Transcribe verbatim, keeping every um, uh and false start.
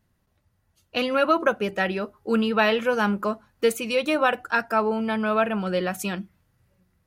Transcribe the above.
El nuevo propietario, Unibail-Rodamco, decidió llevar a cabo una nueva remodelación.